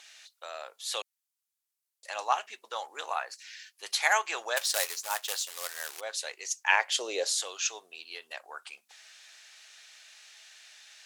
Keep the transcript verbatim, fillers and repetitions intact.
uh, so. And a lot of people don't realize the Tarot Guild website is not just an ordinary website. It's actually a social media networking